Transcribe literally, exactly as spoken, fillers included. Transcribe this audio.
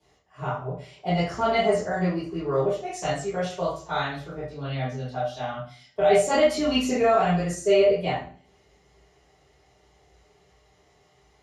How? And then Clement has earned a weekly rule, which makes sense. He rushed twelve times for fifty-one yards and a touchdown. But I said it two weeks ago, and I'm going to say it again.